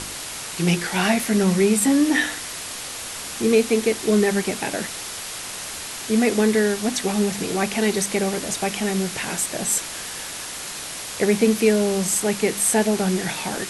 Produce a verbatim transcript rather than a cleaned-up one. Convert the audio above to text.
You may cry for no reason. You may think it will never get better. You might wonder, what's wrong with me? Why can't I just get over this? Why can't I move past this? Everything feels like it's settled on your heart.